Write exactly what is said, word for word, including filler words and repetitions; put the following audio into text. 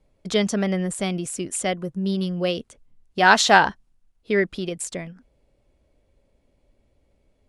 The gentleman in the sandy suit said with meaning weight. "Yasha," he repeated sternly.